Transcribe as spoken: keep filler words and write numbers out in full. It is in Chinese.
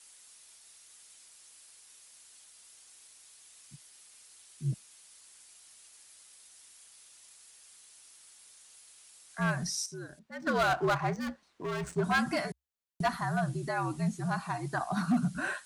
嗯，是，但是我我还是我喜欢更的寒冷地带，我更喜欢海岛。